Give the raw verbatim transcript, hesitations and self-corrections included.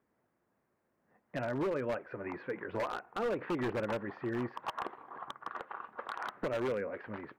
And I really like some of these figures. Well, I, I like figures out of every series, but I really like some of these